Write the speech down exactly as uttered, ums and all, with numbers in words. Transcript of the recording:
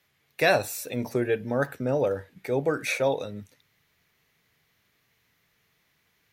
Guests included Mark Miller, Gilbert Shelton.